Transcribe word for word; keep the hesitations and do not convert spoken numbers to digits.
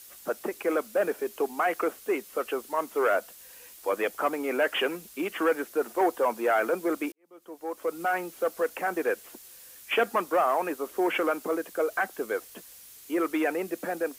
particular benefit to microstates such as Montserrat. For the upcoming election, each registered voter on the island will be able to vote for nine separate candidates. Shetman Brown is a social and political activist. He'll be an independent